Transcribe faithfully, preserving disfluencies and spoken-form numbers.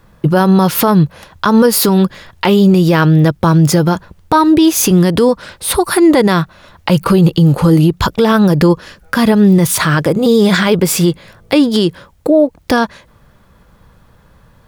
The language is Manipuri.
ꯃꯐꯝ ꯑꯃꯁꯨꯡ ꯑꯩꯅ ꯌꯥꯝꯅ ꯄꯥꯝꯖꯕ ꯄꯥꯝꯕꯤꯁꯤꯡ ꯑꯗꯨ ꯁꯣꯛꯍꯟꯗꯅ ꯑꯩꯈꯣꯏꯅ ꯏꯪꯈꯣꯜꯒꯤ ꯐꯛꯂꯥꯡ ꯑꯗꯨ ꯀꯔꯝꯅ ꯁꯥꯒꯅꯤ ꯍꯥꯏꯕꯁꯤ ꯑꯩꯒꯤ ꯀꯣꯛꯇ